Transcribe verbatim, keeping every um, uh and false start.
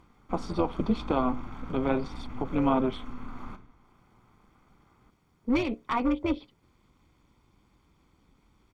Passt es auch für dich da? Oder wäre das problematisch? Nee, eigentlich nicht.